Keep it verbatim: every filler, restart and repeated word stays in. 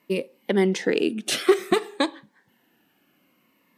am intrigued.